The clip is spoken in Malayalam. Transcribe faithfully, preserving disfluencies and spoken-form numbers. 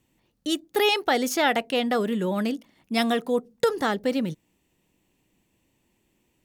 ഇത്രേം പലിശ അടക്കേണ്ട ഒരു ലോണിൽ ഞങ്ങൾക്ക് ഒട്ടും താൽപ്പര്യമില്ല.